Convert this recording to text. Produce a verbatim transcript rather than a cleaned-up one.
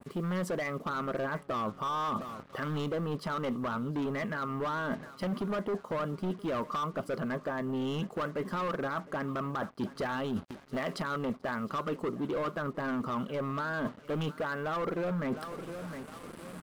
ที่แม่แสดงความรักต่อพ่อทั้งนี้ได้มีชาวเน็ตหวังดีแนะนำว่าฉันคิดว่าทุกคนที่เกี่ยวข้องกับสถานการณ์นี้ควรไปเข้ารับการบำบัดจิตใจและชาวเน็ตต่างเข้าไปขุดวิดีโอต่างๆของเอมม่าโดยมีการเล่าเรื่องใน